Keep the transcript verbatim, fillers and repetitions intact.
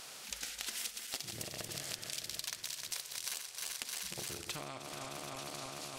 over the top.